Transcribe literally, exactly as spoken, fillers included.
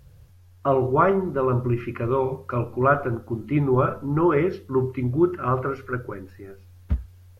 El guany de l'amplificador calculat en contínua no és l'obtingut a altres freqüències.